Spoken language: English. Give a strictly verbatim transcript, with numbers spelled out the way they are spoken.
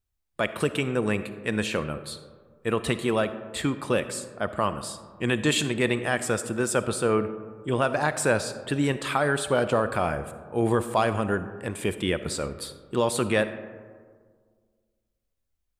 by clicking the link in the show notes. It'll take you like two clicks, I promise. In addition to getting access to this episode, you'll have access to the entire Swag archive, over five hundred fifty episodes. You'll also get